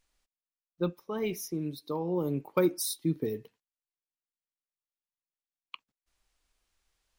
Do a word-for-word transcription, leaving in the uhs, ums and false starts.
The play seems dull and quite stupid.